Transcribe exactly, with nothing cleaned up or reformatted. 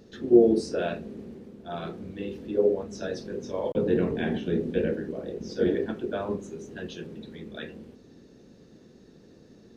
tools that uh, may feel one size fits all, but they don't actually fit everybody. So you have to balance this tension between like